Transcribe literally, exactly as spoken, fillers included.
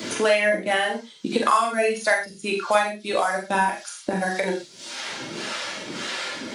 layer again, you can already start to see quite a few artifacts that are going to